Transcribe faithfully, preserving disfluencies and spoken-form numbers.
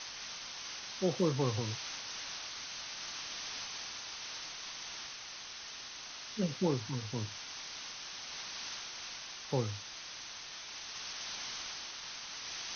あ、はいはいはい。あ、はいはいはい。はい。